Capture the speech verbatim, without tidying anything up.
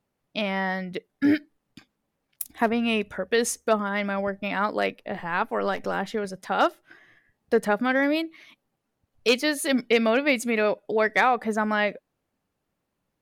and having a purpose behind my working out, like a half or like last year was a tough, the Tough Mudder, I mean, it just, it, it motivates me to work out because I'm like,